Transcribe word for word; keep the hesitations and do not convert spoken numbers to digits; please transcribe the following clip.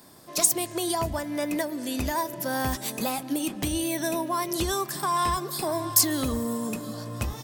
Just make me your one and only lover. Let me be the one you come home to.